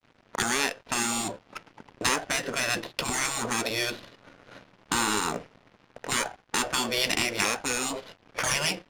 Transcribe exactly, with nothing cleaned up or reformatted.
Alright, so that's basically the tutorial on how to use uh, F L V to A V I files freely.